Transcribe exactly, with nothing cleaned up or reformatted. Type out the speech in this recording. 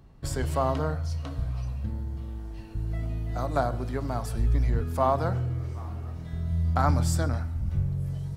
Say, Father, out loud with your mouth so you can hear it. Father, I'm a sinner.